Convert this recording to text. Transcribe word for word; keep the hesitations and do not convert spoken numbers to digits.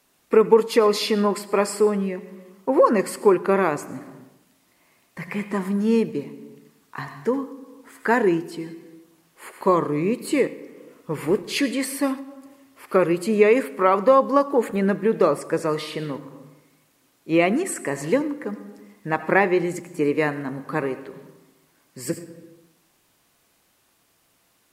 – пробурчал щенок спросонья. «Вон их сколько разных». «Так это в небе, а то в корыте». «В корыте? Вот чудеса! В корыте я и вправду облаков не наблюдал», – сказал щенок. И они с козленком направились к деревянному корыту.